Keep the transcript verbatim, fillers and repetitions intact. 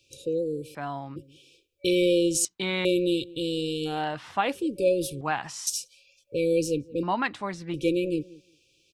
horror film is in uh, Fievel Goes West. There's a moment towards the beginning of